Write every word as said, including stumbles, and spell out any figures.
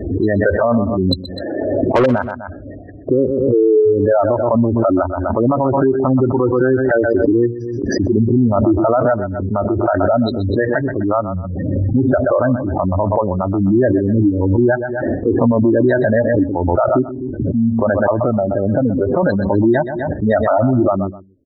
y empezó a mentir. Problema, que eh, de las dos formas usarlas. El problema con este justamente por eso es que si quieres, si quieres imprimir una pista larga, una pista grande, compleja, que te llevan muchas horas, incluso a lo mejor por una día, de medio dos días, eso nos obligaría a tener el portátil conectado permanentemente a la impresora, y no podría ni apagar ni llevarlo.